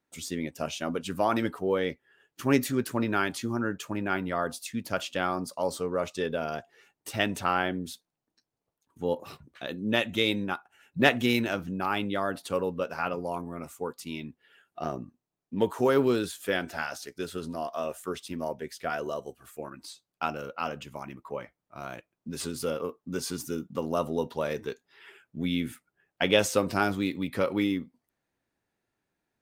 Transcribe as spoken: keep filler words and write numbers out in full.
receiving a touchdown. But Giovanni McCoy, twenty-two of twenty-nine, two hundred twenty-nine yards, two touchdowns, also rushed it uh, ten times. Well, net gain, net gain of nine yards total, but had a long run of fourteen. Um, McCoy was fantastic. This was not a first team all Big Sky level performance out of, out of Giovanni McCoy. Uh, this is a, this is the, the level of play that we've, I guess sometimes we, we cut, we,